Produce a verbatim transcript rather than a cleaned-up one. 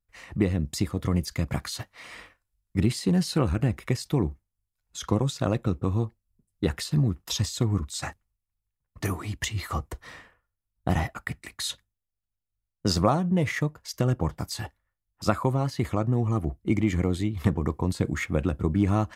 během psychotronické praxe. Když si nesl hrnek ke stolu, skoro se lekl toho, jak se mu třesou ruce. Druhý příchod. Reakitlix. Zvládne šok z teleportace. Zachová si chladnou hlavu, i když hrozí, nebo dokonce už vedle probíhá,